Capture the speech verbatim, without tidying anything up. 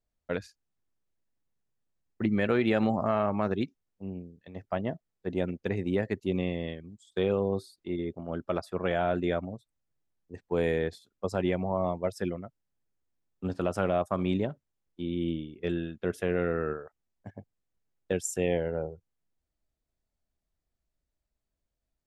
Parece. Primero iríamos a Madrid, en, en España. Serían tres días que tiene museos, eh, como el Palacio Real, digamos. Después pasaríamos a Barcelona, donde está la Sagrada Familia. Y el tercer, tercer,